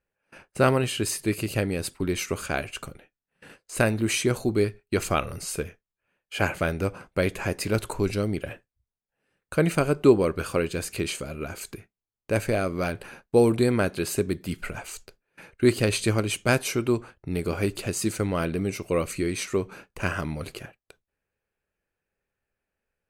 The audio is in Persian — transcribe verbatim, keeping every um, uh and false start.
زمانش رسیده که کمی از پولش رو خرج کنه. سنت لوشیا خوبه یا فرانسه؟ شهروندا برای تعطیلات کجا میرن؟ کانی فقط دو بار به خارج از کشور رفته. دفعه اول با اردوی مدرسه به دیپ رفت. روی کشتی حالش بد شد و نگاههای کثیف معلم جغرافیاییش رو تحمل کرد.